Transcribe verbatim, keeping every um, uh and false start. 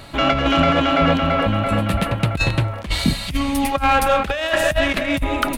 You are the best thing